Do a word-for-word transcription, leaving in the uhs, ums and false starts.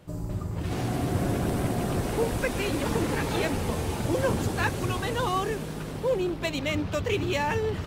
Un pequeño contratiempo, un obstáculo menor, un impedimento trivial.